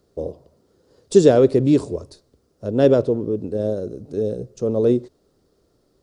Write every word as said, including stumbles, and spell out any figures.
چ جاوێکە بیخوات هەر نایباتەوە چۆنەڵی